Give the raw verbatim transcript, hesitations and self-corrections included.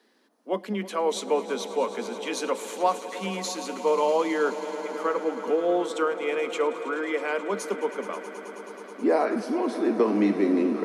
What can you tell us about this book? Is it, is it a fluff piece? Is it about all your incredible goals during the N H L career you had? What's the book about? Yeah, it's mostly about me being incredible.